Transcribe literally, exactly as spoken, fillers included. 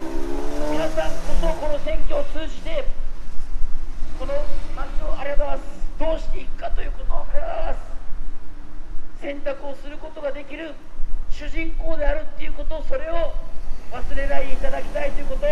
皆さんこそこの選挙を通じてこの街をありがとうございますどうしていくかということをありがとうございます選択をすることができる主人公であるっていうことをそれを忘れないでいただきたいということを